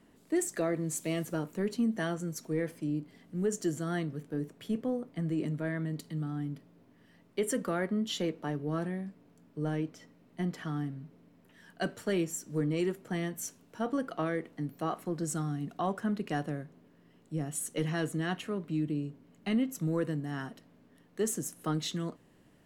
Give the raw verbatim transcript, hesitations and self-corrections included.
This garden spans about thirteen thousand square feet and was designed with both people and the environment in mind. It's a garden shaped by water, light, and time. A place where native plants, public art, and thoughtful design all come together. Yes, it has natural beauty, and it's more than that. This is functional.